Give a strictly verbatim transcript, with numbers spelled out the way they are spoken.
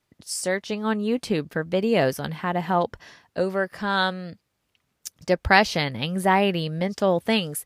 searching on YouTube for videos on how to help overcome depression, anxiety, mental things.